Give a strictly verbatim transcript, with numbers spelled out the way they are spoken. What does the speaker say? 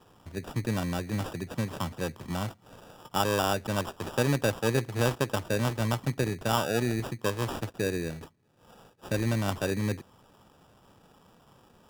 δείξει την ανάγκη να στηρίξουν τις ανθρέψεις μας, αλλά και να τις προσφέρουμε τα αστέρια που χρειάζεται καθένας για να μάθουν τελικά όλοι οι ίσοι τέσσερις ευκαιρίες. Θέλουμε να ενθαρρύνουμε